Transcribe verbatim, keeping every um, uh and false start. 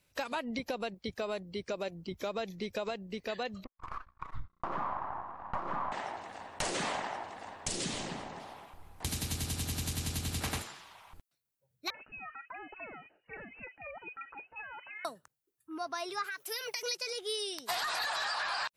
Kabaddi, kabaddi, kabaddi, kabaddi, kabaddi, kabaddi, kabaddi. Mobile हाथ में टंगले चलेगी।